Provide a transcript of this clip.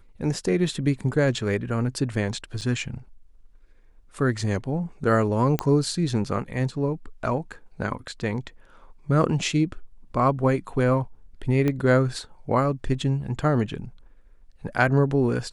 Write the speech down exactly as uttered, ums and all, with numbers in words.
and the state is to be congratulated on its advanced position. For example, there are long closed seasons on antelope, elk, now extinct, mountain sheep, bobwhite quail, pinnated grouse, wild pigeon, and ptarmigan, an admirable list